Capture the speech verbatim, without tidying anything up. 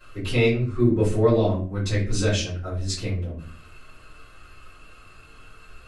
the king who before long would take possession of his kingdom.